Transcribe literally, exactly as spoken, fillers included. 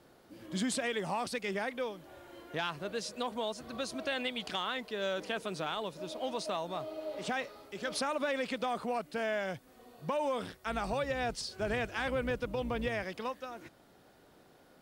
Dus u is eigenlijk hartstikke gek doen. Ja, dat is nogmaals, het is meteen niet meer krank. Uh, het gaat vanzelf, het is onvoorstelbaar. Ik, ga, ik heb zelf eigenlijk gedacht wat uh, Bauer en Ahoy, dat heet Erwin met de bonbonnière, klopt dat?